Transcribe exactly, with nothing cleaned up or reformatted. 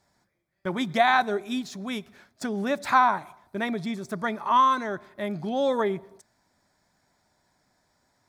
That we gather each week to lift high the name of Jesus, to bring honor and glory